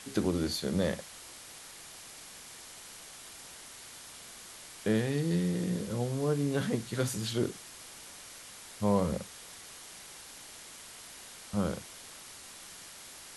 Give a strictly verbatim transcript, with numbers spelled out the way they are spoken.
ってことですよね。ええー、あんまりない気がする。はい。はい。